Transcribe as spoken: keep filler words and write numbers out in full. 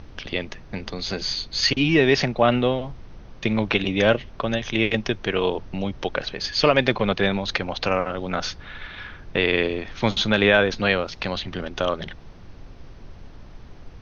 cliente. Entonces, sí, de vez en cuando tengo que lidiar con el cliente, pero muy pocas veces. Solamente cuando tenemos que mostrar algunas eh, funcionalidades nuevas que hemos implementado en el